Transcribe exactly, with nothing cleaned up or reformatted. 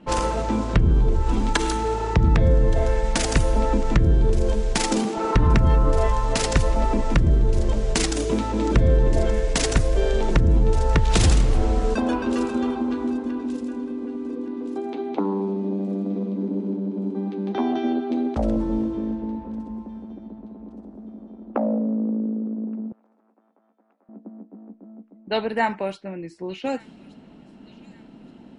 Dobar dan, poštovani slušalci.